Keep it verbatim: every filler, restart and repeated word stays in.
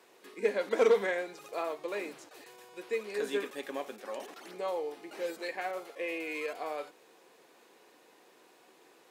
Yeah, Metal Man's uh, blades. The thing is, because you can pick them up and throw them. No, because they have a. Uh,